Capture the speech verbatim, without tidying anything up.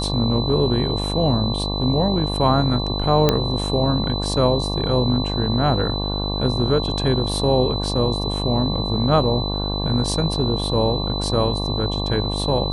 roots in the nobility of forms, the more we find that the power of the form excels the elementary matter, as the vegetative soul excels the form of the metal, and the sensitive soul excels the vegetative soul.